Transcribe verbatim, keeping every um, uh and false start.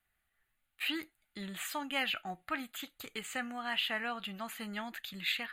Puis il s'engage en politique et s'amourache alors d'une enseignante qu'il cherche.